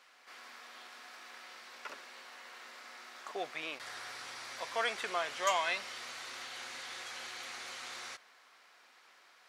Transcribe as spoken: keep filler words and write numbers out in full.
Cool bean. According to my drawing,